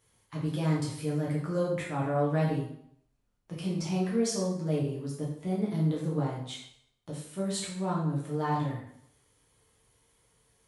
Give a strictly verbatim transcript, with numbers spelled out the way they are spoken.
I began to feel like a globetrotter already. The cantankerous old lady was the thin end of the wedge, the first rung of the ladder.